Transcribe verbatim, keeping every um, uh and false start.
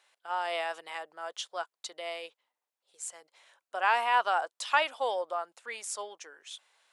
I haven't had much luck today, he said, but I have a tight hold on three soldiers.